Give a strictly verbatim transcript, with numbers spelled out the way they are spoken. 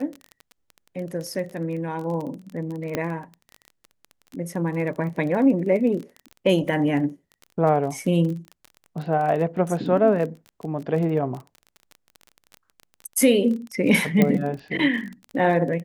entonces también lo hago de manera, de esa manera, con español, inglés y, e italiano. Claro. Sí, O sea, eres profesora sí. de como tres idiomas, Sí, sí, se podría decir. la verdad